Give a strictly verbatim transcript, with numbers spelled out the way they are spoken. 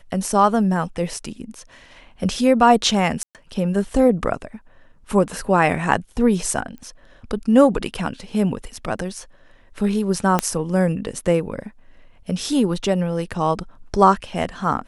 and saw them mount their steeds. And here by chance came the third brother, for the squire had three sons, but nobody counted him with his brothers, for he was not so learned as they were, and he was generally called Blockhead Hans.